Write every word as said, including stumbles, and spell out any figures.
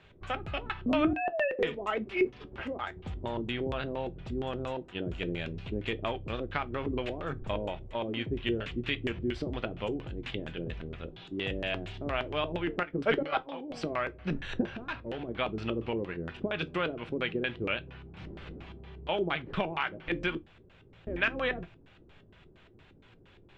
Why Jesus Christ? Oh, do you want help? Do you want help? You're not getting in. You're get oh, another cop drove into the water. Oh, oh, you think you're you think you'll do something with that boat? And you can't do anything with it. Yeah. All right. Well, hope your friend comes back up. Oh, sorry. Oh my God, there's another boat over here. Why destroy that before they get into it? Oh my God! It did. And now we have.